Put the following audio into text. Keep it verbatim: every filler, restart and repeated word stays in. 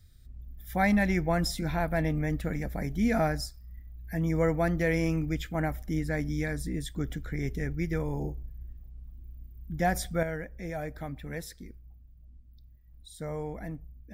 Finally, once you have an inventory of ideas and you are wondering which one of these ideas is good to create a video, that's where A I come to rescue. So, and